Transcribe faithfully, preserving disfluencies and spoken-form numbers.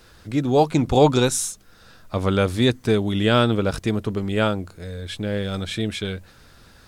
נגיד work in progress, אבל להביא את וויליאן ולהחתים אותו במיאנג, שני אנשים ש...